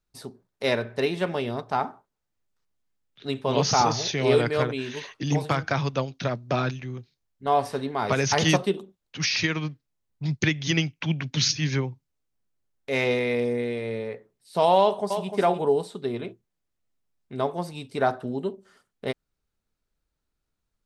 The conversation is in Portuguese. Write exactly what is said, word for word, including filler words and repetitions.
Isso era três da manhã, tá? Limpando o Nossa carro. Eu e senhora, meu cara. amigo. E limpar Conseguimos. carro dá um trabalho. Nossa, demais. Parece A gente só que tirou. o cheiro impregna em tudo possível. é, Só consegui tirar o grosso dele. Não consegui tirar tudo.